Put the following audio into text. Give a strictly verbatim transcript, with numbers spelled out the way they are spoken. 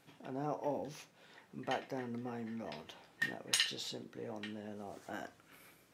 and out of and back down the main rod. And that was just simply on there like that.